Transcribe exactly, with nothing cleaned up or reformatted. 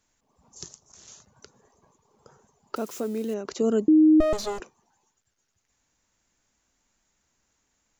как фамилия актера динозавр